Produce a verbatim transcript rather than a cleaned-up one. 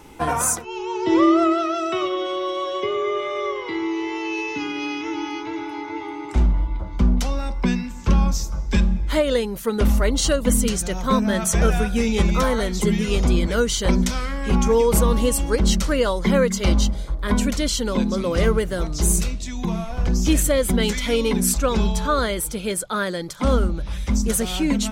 Hailing from the French Overseas Department of Reunion Island in the Indian Ocean, he draws on his rich Creole heritage and traditional Maloya rhythms. He says maintaining strong ties to his island home is a huge